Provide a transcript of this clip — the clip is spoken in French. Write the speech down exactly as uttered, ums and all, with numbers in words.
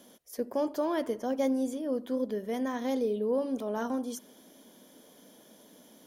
Ce canton était organisé autour de Venarey-lès-Laume dans l'arrondissement.